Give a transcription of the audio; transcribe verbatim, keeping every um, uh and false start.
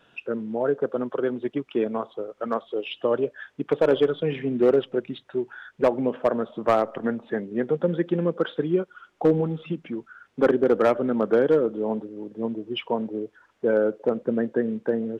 da memória, que é para não perdermos aquilo que é a nossa, a nossa história e passar às gerações vindouras para que isto de alguma forma se vá permanecendo. E então estamos aqui numa parceria com o município da Ribeira Brava, na Madeira, de onde, de onde o Visconde uh, também tem, tem